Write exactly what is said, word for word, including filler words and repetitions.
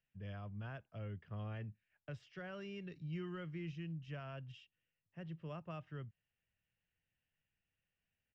Now, Matt O'Kine, Australian Eurovision judge. How'd you pull up after a...